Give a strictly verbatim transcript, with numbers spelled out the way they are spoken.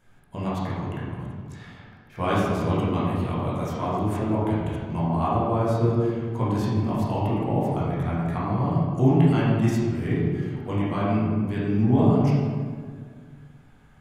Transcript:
Und dann hast du kein Problem. Ich weiß, das sollte man nicht, aber das war so verlockend. Normalerweise kommt es hinten aufs Auto drauf, eine kleine Kamera und ein Display und die beiden werden nur anschauen.